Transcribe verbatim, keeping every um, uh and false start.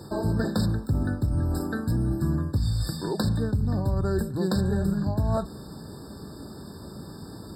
Broken heart again.